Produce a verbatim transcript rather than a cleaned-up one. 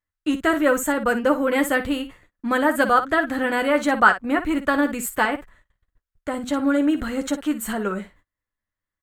इतर व्यवसाय बंद होण्यासाठी मला जबाबदार धरणाऱ्या ज्या बातम्या फिरताना दिसतायत, त्यांच्यामुळे मी भयचकित झालोय.